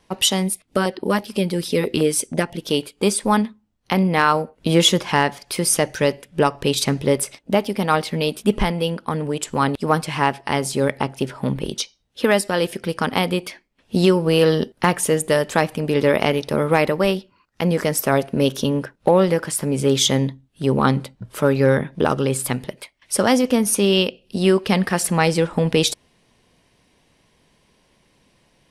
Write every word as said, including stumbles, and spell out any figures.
options, but what you can do here is duplicate this one. And now you should have two separate blog page templates that you can alternate depending on which one you want to have as your active homepage. Here as well, if you click on edit, you will access the Thrive Theme Builder editor right away, and you can start making all the customization you want for your blog list template. So as you can see, you can customize your homepage